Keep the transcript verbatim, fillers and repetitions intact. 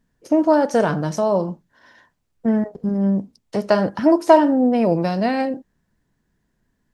풍부하질 않아서 음 음 일단 한국 사람이 오면은